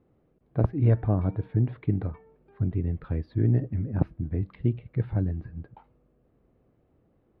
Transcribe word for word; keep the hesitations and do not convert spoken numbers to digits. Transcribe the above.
Das Ehepaar hatte fünf Kinder, von denen drei Söhne im Ersten Weltkrieg gefallen sind.